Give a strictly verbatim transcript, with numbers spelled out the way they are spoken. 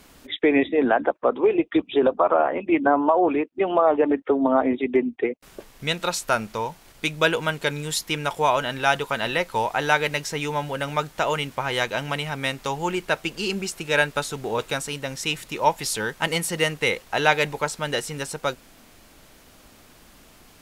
experience nila, dapat well-equipped sila para hindi na maulit yung mga ganitong mga insidente. Mientras tanto, pigbalo man kan news team na kuwaon ang lado kan Aleco, alagad nagsayuma mo nang magtaonin pahayag ang manihamento huli tapig iimbestigaran pa subuot kan sa indang safety officer ang insidente, alagad bukas man da sinda sa pag